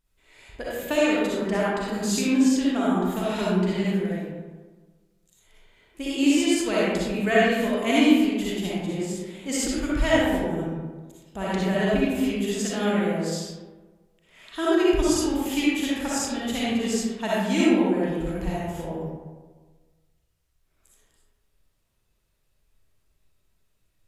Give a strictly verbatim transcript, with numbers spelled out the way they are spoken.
but failed to adapt to consumers' demand for home delivery. The easiest way to be ready for any future changes is to prepare for them by developing future scenarios. How many possible future customer changes have you already prepared for?